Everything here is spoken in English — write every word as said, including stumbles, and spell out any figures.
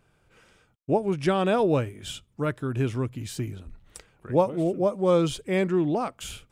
What was John Elway's record his rookie season? Great what question. What was Andrew Luck's